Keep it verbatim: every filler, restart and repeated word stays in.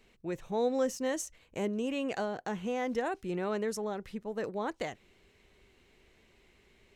with homelessness and needing a, a hand up, you know, and there's a lot of people that want that.